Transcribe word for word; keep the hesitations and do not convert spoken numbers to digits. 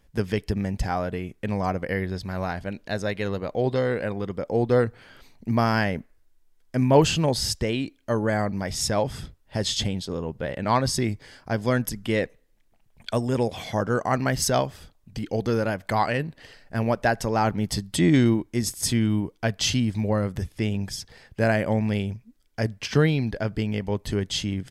the victim mentality in a lot of areas of my life. And as I get a little bit older and a little bit older, my emotional state around myself has changed a little bit. And honestly, I've learned to get a little harder on myself the older that I've gotten. And what that's allowed me to do is to achieve more of the things that I only I dreamed of being able to achieve